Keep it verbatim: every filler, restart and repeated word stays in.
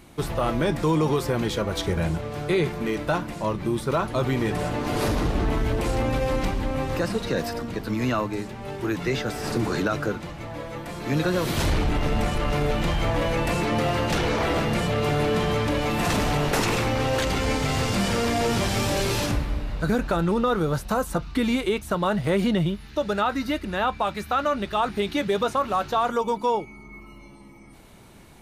हिंदुस्तान में दो लोगों से हमेशा बच के रहना, एक नेता और दूसरा अभिनेता। क्या सोच के आए थे तुम कि तुम यूं ही आओगे, पूरे देश और सिस्टम को हिलाकर यूं निकल जाओगे? अगर कानून और व्यवस्था सबके लिए एक समान है ही नहीं, तो बना दीजिए एक नया पाकिस्तान और निकाल फेंकिए बेबस और लाचार लोगों को।